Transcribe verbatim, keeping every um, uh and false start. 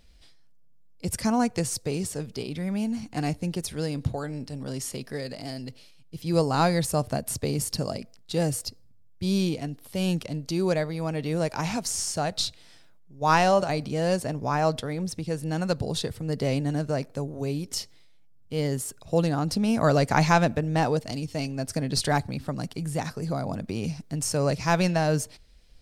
it's kind of like this space of daydreaming. And I think it's really important and really sacred. And if you allow yourself that space to like just be and think and do whatever you want to do, like I have such wild ideas and wild dreams because none of the bullshit from the day, none of like the weight is holding on to me, or like I haven't been met with anything that's going to distract me from like exactly who I want to be. And so like having those